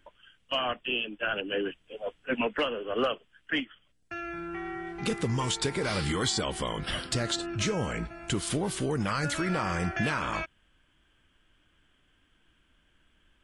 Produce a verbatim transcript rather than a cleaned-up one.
parked in down and maybe, you know, they're my brothers. I love them. Peace. Get the most ticket out of your cell phone. Text JOIN to four four nine three nine now.